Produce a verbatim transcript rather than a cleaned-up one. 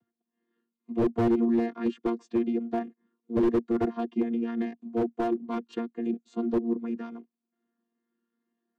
போபாலில் உள்ள ஐஷ்பாக் ஸ்டேடியம் தான் உலக தொடர் ஹாக்கி அணியான போபால் பாட்ஷாக்களின் சொந்த ஊர் மைதானம்.